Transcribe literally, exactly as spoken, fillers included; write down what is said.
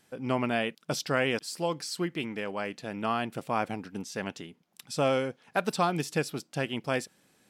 nominate Australia, slog sweeping their way to nine for five hundred seventy. So at the time this test was taking place,